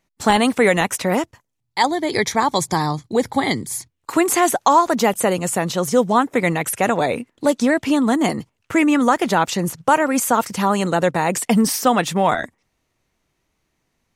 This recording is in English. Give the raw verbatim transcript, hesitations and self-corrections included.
Planning for your next trip? Elevate your travel style with Quince. Quince has all the jet-setting essentials you'll want for your next getaway, like European linen, premium luggage options, buttery soft Italian leather bags, and so much more.